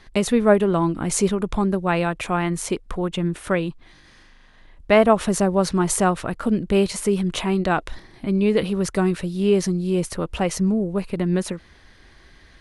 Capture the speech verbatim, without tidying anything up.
As we rode along, I settled upon the way I'd try and set poor Jim free. Bad off as I was myself, I couldn't bear to see him chained up, and knew that he was going for years and years to a place more wicked and miserable.